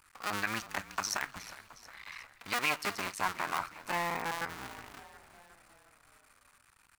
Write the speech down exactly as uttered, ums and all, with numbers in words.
under mitten. Alltså så här. Jag vet ju till exempel att eh,